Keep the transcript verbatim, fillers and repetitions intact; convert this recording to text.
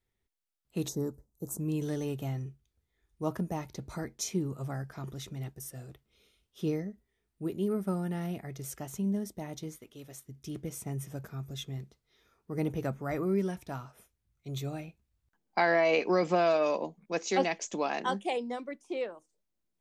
Hey Troop, it's me, Lily, again. Welcome back to part two of our accomplishment episode. Here, Whitney Reveau and I are discussing those badges that gave us the deepest sense of accomplishment. We're going to pick up right where we left off. Enjoy. All right, Reveau, what's your okay. next one? Okay, number two.